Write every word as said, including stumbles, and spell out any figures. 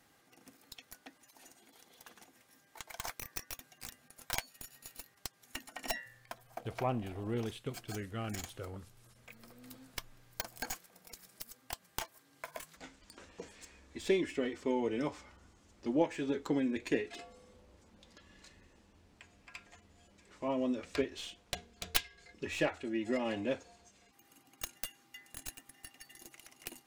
The flanges were really stuck to the grinding stone. It seems straightforward enough. The washers that come in the kit, find one that fits the shaft of your grinder.